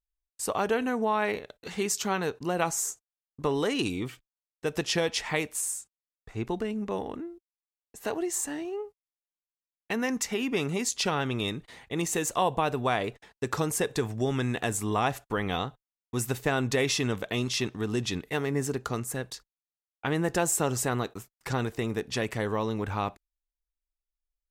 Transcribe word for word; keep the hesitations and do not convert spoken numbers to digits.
So I don't know why he's trying to let us believe that the church hates people being born. Is that what he's saying? And then Teabing, he's chiming in and he says, oh, by the way, the concept of woman as life bringer was the foundation of ancient religion. I mean, is it a concept? I mean, that does sort of sound like the kind of thing that J K Rowling would harp